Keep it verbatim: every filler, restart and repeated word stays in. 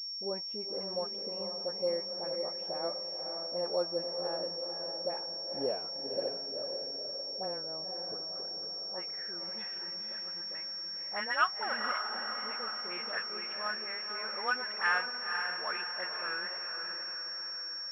when she's in more scenes, her hair's kind of rushed out, and it wasn't as bad. Yeah. yeah. So, I don't know. Like cringe. And then also, Nicolas Cage had bleach blonde hair too. It wasn't as white as hers.